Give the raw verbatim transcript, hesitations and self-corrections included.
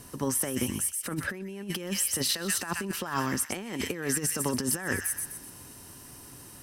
savings, from premium gifts to show-stopping flowers and irresistible desserts.